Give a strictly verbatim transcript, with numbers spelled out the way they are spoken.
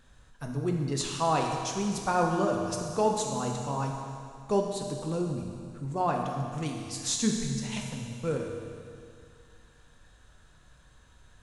And the wind is high, the trees bow low, as the gods ride by, gods of the gloaming, who ride on the breeze, stooping to heaven and burn.